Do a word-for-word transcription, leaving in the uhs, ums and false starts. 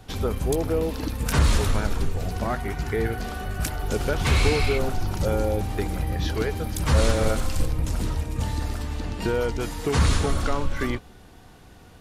een voorbeeld, volgens mij heb ik het al een paar keer gegeven. Het beste voorbeeld uh, ding is, hoe heet het? Uh, de, de Donkey Kong Country